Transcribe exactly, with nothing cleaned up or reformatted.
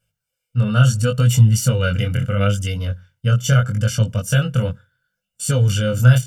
Но нас ждет очень веселое времяпрепровождение. Я вот вчера, когда шел по центру, все уже, знаешь,